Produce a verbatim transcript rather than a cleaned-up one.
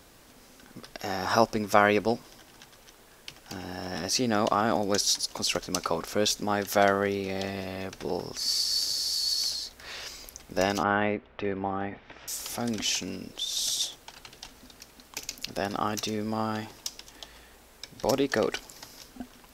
uh, helping variable. Uh, as you know, I always constructed my code first, my variables, then I do my functions, then I do my body code.